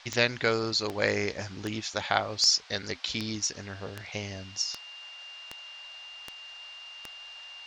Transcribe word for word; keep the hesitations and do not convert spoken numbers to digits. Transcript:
He then goes away and leaves the house and the keys in her hands.